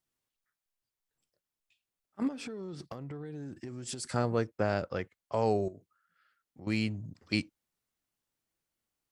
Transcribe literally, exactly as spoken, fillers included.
I'm not sure it was underrated. It was just kind of like that, like, oh, we we